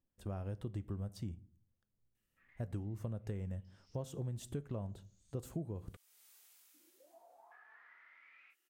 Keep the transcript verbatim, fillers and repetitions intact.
zware tot diplomatie. Het doel van Athene was om een stuk land dat vroeger